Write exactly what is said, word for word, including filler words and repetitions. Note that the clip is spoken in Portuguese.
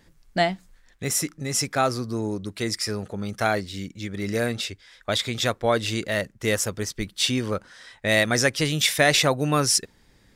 né? Nesse, nesse caso do, do case que vocês vão comentar de, de Brilhante, eu acho que a gente já pode é, ter essa perspectiva, é, mas aqui a gente fecha algumas